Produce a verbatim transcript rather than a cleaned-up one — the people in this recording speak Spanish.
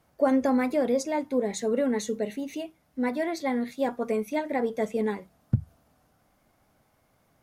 Cuanto mayor es la altura sobre una superficie, mayor es la energía potencial gravitacional.